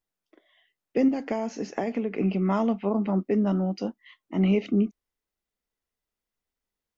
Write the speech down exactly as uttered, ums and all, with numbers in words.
Pindakaas is eigenlijk een gemalen vorm van pindanoten en heeft niets.